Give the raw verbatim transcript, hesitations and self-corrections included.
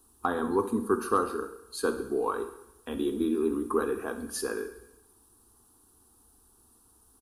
"I am looking for treasure," said the boy, and he immediately regretted having said it.